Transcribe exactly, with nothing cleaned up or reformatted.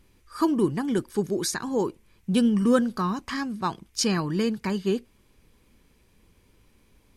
không đủ năng lực phục vụ xã hội, nhưng luôn có tham vọng trèo lên cái ghế